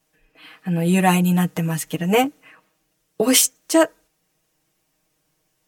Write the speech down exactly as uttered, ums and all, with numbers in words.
あの、由来になってますけどね。押しちゃ、